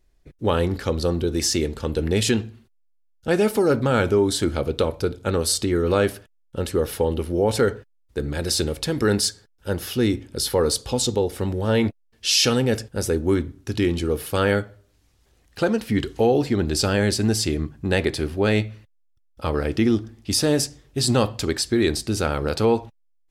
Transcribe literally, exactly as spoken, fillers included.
Wine comes under the same condemnation. I therefore admire those who have adopted an austere life and who are fond of water, the medicine of temperance, and flee as far as possible from wine, shunning it as they would the danger of fire. Clement viewed all human desires in the same negative way. Our ideal, he says, is not to experience desire at all.